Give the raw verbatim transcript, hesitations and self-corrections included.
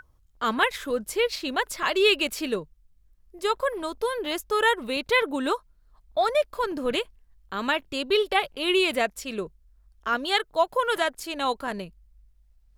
আমার সহ্যের সীমা ছাড়িয়ে গেছিল যখন নতুন রেস্তোরাঁর ওয়েটারগুলো অনেকক্ষণ ধরে আমার টেবিলটা এড়িয়ে যাচ্ছিল। আমি আর কখনো যাচ্ছি না ওখানে।